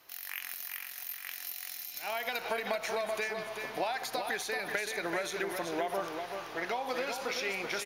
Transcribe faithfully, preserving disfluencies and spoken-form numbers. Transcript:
Now I got it pretty much roughed in. The black stuff you're seeing is basically the residue from the rubber. We're going to go over this machine just